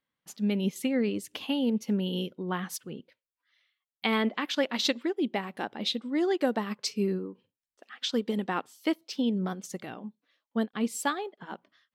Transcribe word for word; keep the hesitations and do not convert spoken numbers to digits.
mini series came to me last week. And actually, I should really back up. I should really go back to, it's actually been about fifteen months ago when I signed up